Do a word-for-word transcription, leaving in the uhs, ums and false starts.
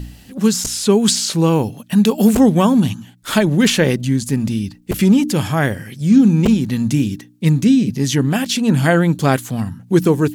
It was so slow and overwhelming. I wish I had used Indeed. If you need to hire, you need Indeed. Indeed is your matching and hiring platform with over